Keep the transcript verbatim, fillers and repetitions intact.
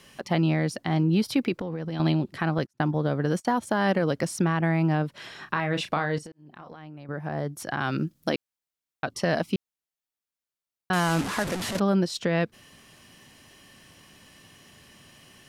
ten years, and used to people really only kind of like stumbled over to the South Side or like a smattering of Irish bars in outlying neighborhoods, um, like out to a few um, Harp and Fiddle in the Strip.